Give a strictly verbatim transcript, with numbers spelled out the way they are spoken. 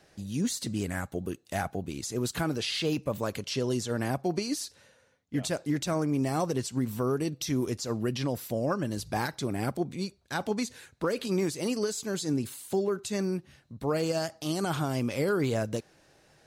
used to be an Apple Applebee's. It was kind of the shape of like a Chili's or an Applebee's. You're yeah. te- you're telling me now that it's reverted to its original form and is back to an Applebee- Applebee's? Breaking news. Any listeners in the Fullerton, Brea, Anaheim area that